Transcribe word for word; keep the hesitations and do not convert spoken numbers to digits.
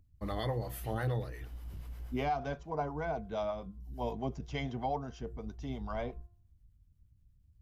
in Ottawa, finally. Yeah, that's what I read. Uh, well, with the change of ownership in the team, right?